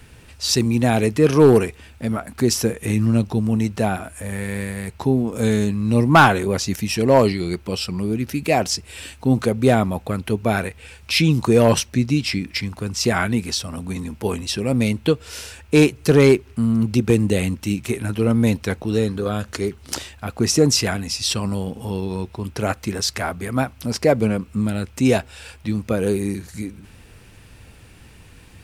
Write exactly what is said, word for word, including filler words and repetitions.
seminare terrore, eh, ma questo è in una comunità eh, co- eh, normale, quasi fisiologico, che possono verificarsi. Comunque abbiamo a quanto pare cinque ospiti, c- cinque anziani che sono quindi un po' in isolamento, e tre mh, dipendenti che naturalmente, accudendo anche a questi anziani, si sono oh, contratti la scabbia. Ma la scabbia è una malattia di un paese